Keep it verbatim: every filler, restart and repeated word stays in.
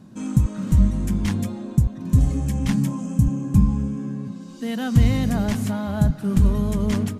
तेरा मेरा साथ हो।